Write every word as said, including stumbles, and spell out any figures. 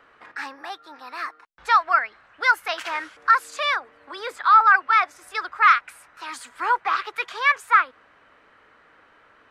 I'm making it up. Don't worry. We'll save him. Us too. We used all our webs to seal the cracks. There's rope back at the campsite.